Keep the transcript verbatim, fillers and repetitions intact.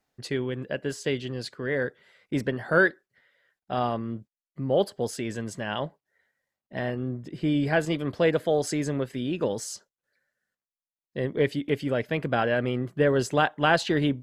to, and at this stage in his career, he's been hurt um, multiple seasons now, and he hasn't even played a full season with the Eagles. And if you if you like think about it, I mean, there was la- last year he